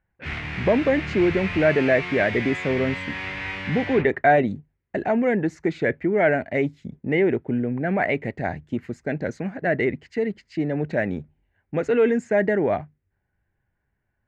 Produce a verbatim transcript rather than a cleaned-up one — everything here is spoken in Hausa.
bambanci wajen kula da lafiya da dai sauransu. Bugu da ƙari, al'amuran da suka shafi wuraren aiki na yau da kullum na ma'aikata ke fuskanta sun haɗa da rikice-rikice na mutane, matsalolin sadarwa,